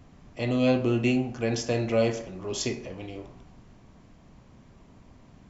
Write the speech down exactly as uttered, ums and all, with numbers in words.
N O L Building Grandstand Drive and Rosyth Avenue